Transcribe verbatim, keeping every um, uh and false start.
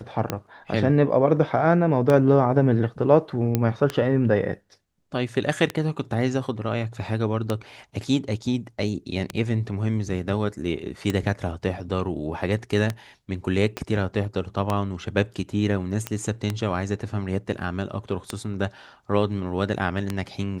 نتحرك حلو. عشان نبقى برضه حققنا موضوع اللي هو عدم الاختلاط وما يحصلش اي مضايقات. طيب في الاخر كده كنت عايز اخد رايك في حاجه برضك. اكيد اكيد اي يعني ايفنت مهم زي دوت ل- في دكاتره هتحضر وحاجات كده، من كليات كتيره هتحضر طبعا، وشباب كتيره وناس لسه بتنشأ وعايزه تفهم رياده الاعمال اكتر، خصوصا ده رواد من رواد الاعمال الناجحين